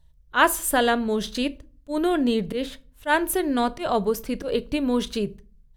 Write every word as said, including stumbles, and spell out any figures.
আস সালাম মসজিদ পুনর্নির্দেশ ফ্রান্সের নঁতে অবস্থিত একটি মসজিদ।